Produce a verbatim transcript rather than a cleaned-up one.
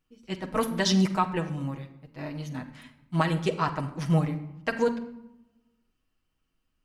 Это просто даже не капля в море. Это, не знаю, маленький атом в море. Так вот,